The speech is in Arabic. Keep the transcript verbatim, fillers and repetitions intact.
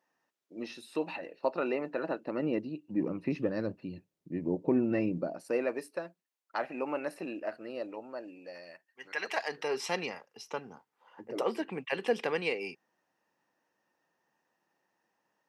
مش الصبح، الفترة اللي هي من تلاتة لتمانية دي بيبقى ما فيش بني آدم فيها، بيبقوا كله نايم بقى، أصل هي لا فيستا عارف اللي هم الناس الأغنيا اللي هم ال من تلاتة أنت ثانية استنى، أنت قصدك من تلاتة لتمانية إيه؟